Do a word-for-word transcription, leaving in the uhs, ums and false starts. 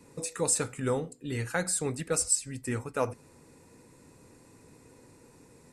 Anticorps circulant, les réactions d'hypersensibilité retardées